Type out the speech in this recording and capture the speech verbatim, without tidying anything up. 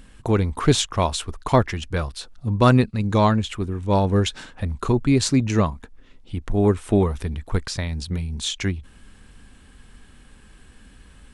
going crisscross with cartridge belts, abundantly garnished with revolvers, and copiously drunk, he poured forth into Quicksand's main street.